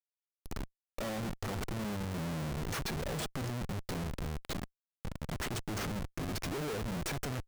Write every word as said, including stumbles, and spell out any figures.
Ausbildung und Abschlussprüfung, Studieren et cetera